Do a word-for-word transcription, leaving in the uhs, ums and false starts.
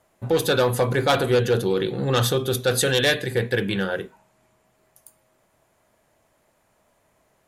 Composta da un fabbricato viaggiatori, una sottostazione elettrica e tre binari.